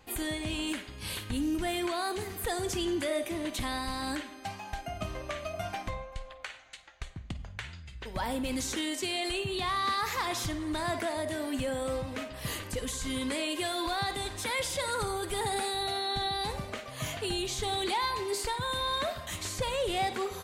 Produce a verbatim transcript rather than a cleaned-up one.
醉，因为我们曾经的歌唱。外面的世界里呀，什么歌都有，就是没有我的这首歌。一首两首谁也不